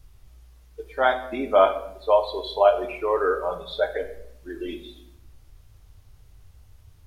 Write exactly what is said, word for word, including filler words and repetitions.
The track Diva is also slightly shorter on the second release.